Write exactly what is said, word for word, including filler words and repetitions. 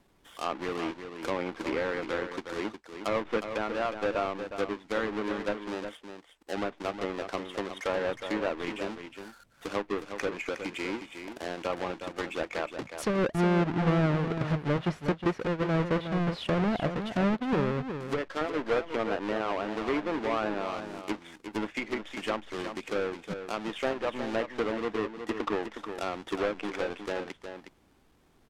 uh, really going into the area very quickly. I also found out that um, that there's very little investment, almost nothing that comes from Australia to that region to help with Kurdish refugees, and I wanted to bridge that gap. So you now have registered this organisation in Australia as a charity? Or? We're currently working on that now, and the reason why um, it's, there's a few hoops to jump through, because um, the Australian government makes it a little bit difficult um, to work in Kurdistan.